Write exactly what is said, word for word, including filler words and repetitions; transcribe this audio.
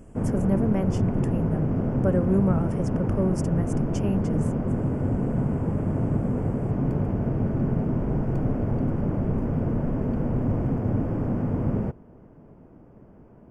This was never mentioned between them, but a rumor of his proposed domestic changes.